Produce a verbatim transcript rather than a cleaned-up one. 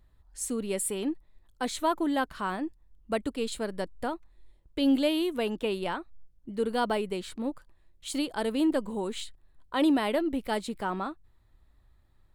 सूर्यसेन, अशफाकउल्ला खान, बटुकेश्वर दत्त, पिंगलेई वेंकैया, दुर्गाबाई देशमुख, श्री अरविंद घोष आणि मॅडम भिकाजी कामा.